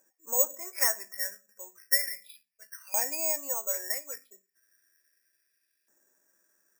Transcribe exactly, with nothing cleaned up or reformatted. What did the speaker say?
Most inhabitants spoke Finnish, with hardly any other languages